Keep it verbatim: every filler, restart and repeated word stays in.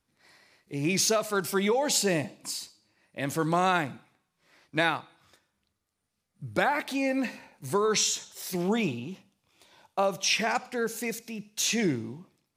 He suffered for your sins and for mine. Now, back in verse three of chapter fifty-two,